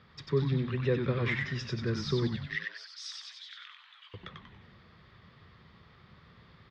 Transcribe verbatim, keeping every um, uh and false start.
dispose d'une brigade parachutiste d'assaut et